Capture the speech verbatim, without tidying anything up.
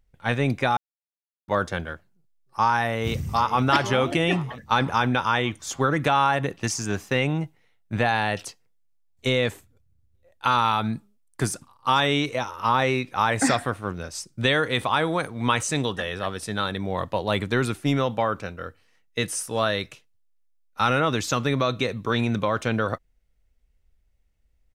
I think uh, bartender. I, I I'm not joking. I'm I'm not. I swear to God, this is a thing that if um because I I I suffer from this. There, if I went my single days, obviously not anymore, but like if there's a female bartender, it's like I don't know. There's something about get bringing the bartender